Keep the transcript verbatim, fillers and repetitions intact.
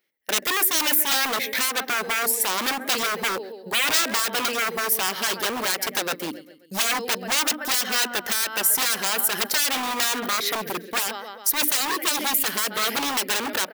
रतनसेनस्य निष्ठावतोः सामन्तयोः घोराबादलयोः साहाय्यं याचितवती। यौ पद्मावत्याः तथा तस्याः सहचारिणीनां वेषं धृत्वा स्वसैनिकैः सह देहलीनगरं प्राप्तवती।